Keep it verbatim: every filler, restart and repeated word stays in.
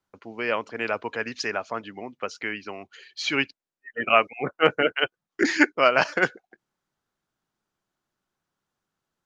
pouvait entraîner l'apocalypse et la fin du monde parce qu'ils ont surutilisé les dragons. Voilà.